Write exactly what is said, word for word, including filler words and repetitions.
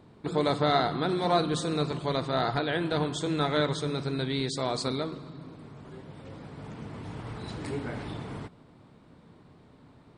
الخلفاء، ما المراد بسنة الخلفاء؟ هل عندهم سنة غير سنة النبي صلى الله عليه وسلم؟